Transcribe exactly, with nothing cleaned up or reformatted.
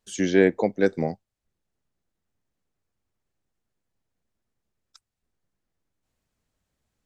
sujet complètement.